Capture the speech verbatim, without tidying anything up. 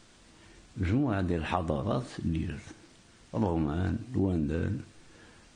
مجموعة ديال الحضارات اللي الرومان، الواندال،